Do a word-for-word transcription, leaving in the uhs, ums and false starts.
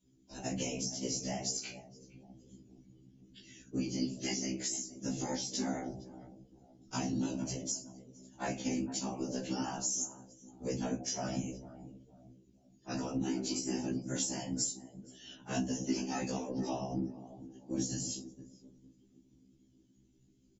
against his desk. We did physics the first term. I loved it. I came top of the class without trying. I got ninety-seven percent, and the thing I got wrong was the